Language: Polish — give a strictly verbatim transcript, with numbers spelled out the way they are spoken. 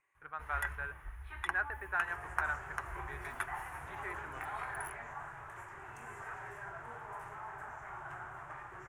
Van Valendel i na te pytania postaram się odpowiedzieć w dzisiejszym odcinku.